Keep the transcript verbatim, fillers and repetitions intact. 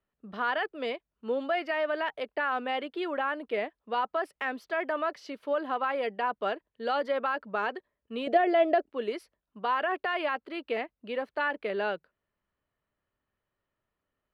भारतमे मुम्बई जायवला एकटा अमेरिकी उड़ानकेँ वापस एम्स्टर्डमक शिफोल हवाई अड्डा पर लऽ जयबाक बाद नीदरलैंडक पुलिस बारहटा यात्रीकेँ गिरफ्तार कयलक।